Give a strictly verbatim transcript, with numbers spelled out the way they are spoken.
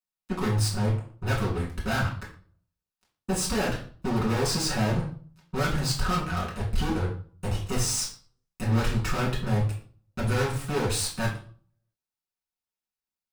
The Green Snake never winked back. Instead, he would raise his head, run his tongue out at Peter, and hiss in what he tried to make a very fierce and